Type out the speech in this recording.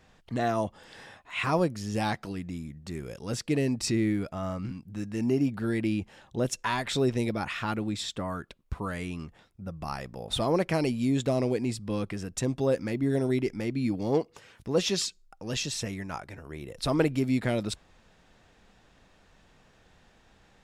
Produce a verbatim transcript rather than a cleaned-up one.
Now, how exactly do you do it? Let's get into um, the, the nitty gritty. Let's actually think about how do we start praying the Bible. So I want to kind of use Donna Whitney's book as a template. Maybe you're going to read it, maybe you won't, but let's just let's just say you're not going to read it. So I'm going to give you kind of the